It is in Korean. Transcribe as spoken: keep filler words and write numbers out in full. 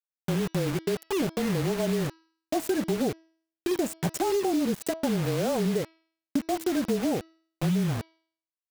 이게 천몇 번이 넘어가면 버스를 보고 그러니까 사천 번으로 시작하는 거예요. 근데 그 버스를 보고 어머나